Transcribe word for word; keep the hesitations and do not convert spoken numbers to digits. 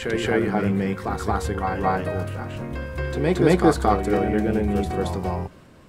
show you, show you how to make classic, classic rye old fashioned. To make, to this, make cocktail, this cocktail, you're going to need, first of all,